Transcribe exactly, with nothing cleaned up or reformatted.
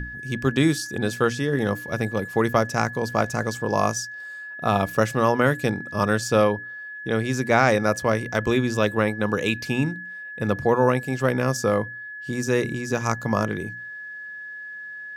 he produced in his first year, you know, I think like forty-five tackles, five tackles for loss, uh, freshman All-American honor. So, you know, he's a guy, and that's why he, I believe he's like ranked number eighteen in the portal rankings right now. So he's a he's a hot commodity.